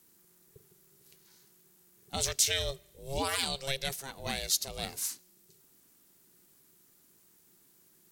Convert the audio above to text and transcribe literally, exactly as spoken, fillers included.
Those are two wildly different ways to live.